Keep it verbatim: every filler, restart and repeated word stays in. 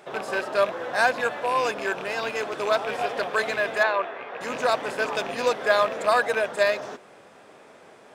System. As you're falling, you're nailing it with the weapon system, bringing it down. You drop the system, you look down, target a tank,